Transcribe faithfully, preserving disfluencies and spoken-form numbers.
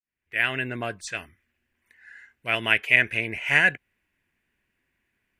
down in the mud some. While my campaign had